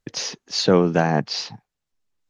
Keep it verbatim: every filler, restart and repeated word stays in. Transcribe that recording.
It's so that